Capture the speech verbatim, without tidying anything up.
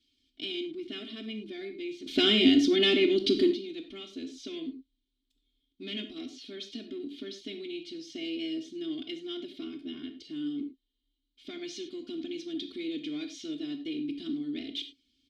And without having very basic science, we're not able to continue the process. So menopause, first taboo, first thing we need to say is, no, it's not the fact that um, pharmaceutical companies want to create a drug so that they become more rich.